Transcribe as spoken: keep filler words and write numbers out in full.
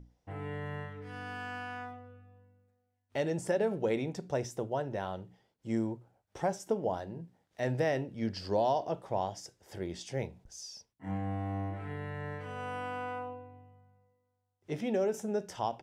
And instead of waiting to place the one down, you press the one and then you draw across three strings. If you notice in the top